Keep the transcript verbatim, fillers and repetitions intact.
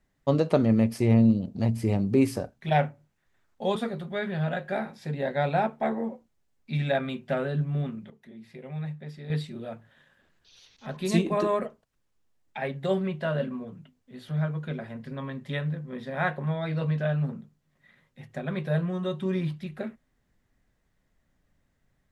donde también me exigen, me exigen visa. Claro. O sea que tú puedes viajar acá, sería Galápagos y la mitad del mundo, que hicieron una especie de ciudad. Aquí en Sí, tú- Ecuador hay dos mitades del mundo. Eso es algo que la gente no me entiende. Pues dice, ah, ¿cómo hay dos mitades del mundo? Está la mitad del mundo turística